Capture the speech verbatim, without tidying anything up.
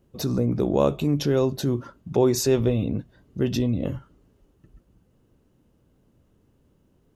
to link the walking trail to Boissevain, Virginia.